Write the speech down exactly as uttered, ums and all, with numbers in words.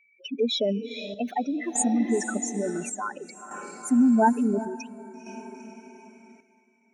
condition if I didn't have someone who was constantly on my side, someone working with me to